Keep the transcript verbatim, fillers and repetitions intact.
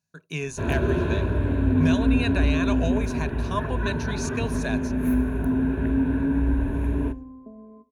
Is everything. Melanie and Diana always had complementary skill sets